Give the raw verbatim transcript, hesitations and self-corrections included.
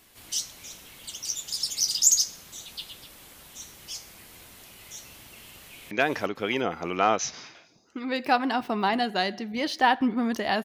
Vielen Dank. Hallo Carina, hallo Lars. Willkommen auch von meiner Seite. Wir starten mit der ersten